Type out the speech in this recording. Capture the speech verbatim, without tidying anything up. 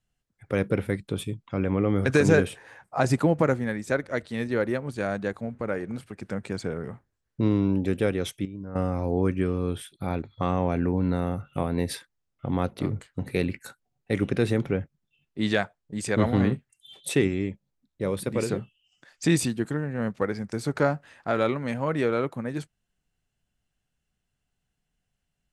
Me parece perfecto, sí. Hablemoslo mejor con Entonces, ellos. a- así como para finalizar, ¿a quiénes llevaríamos? Ya, ya como para irnos, porque tengo que hacer algo. Mm, yo llevaría a Ospina, a Hoyos, a Almao, a Luna, a Vanessa, a Matthew, Ok. Angélica. El grupito de siempre. Y ya, y cerramos Ujú. ahí. Sí. ¿Y a vos te parece? Listo. Sí, sí, yo creo que me parece. Entonces toca hablarlo mejor y hablarlo con ellos